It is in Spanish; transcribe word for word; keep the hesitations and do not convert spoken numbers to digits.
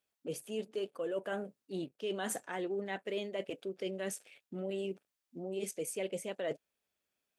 vestirte, colocan y qué más, alguna prenda que tú tengas muy, muy especial que sea para